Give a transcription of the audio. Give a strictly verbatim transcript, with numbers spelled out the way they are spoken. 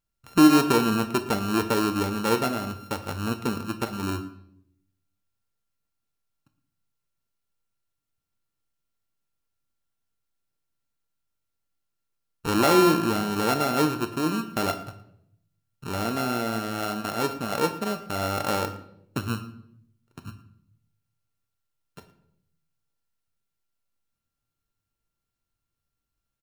في ايه تاني ممكن تعمليه طيب يعني بعيدا عن السفر ممكن ايه تعمليه؟ والله يعني لو انا عايش بطولي فلا، لو انا عايش مع اسرة فا اه